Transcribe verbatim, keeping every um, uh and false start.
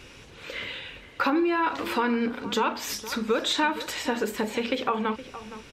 Kommen wir von Jobs zu Wirtschaft. Das ist tatsächlich auch noch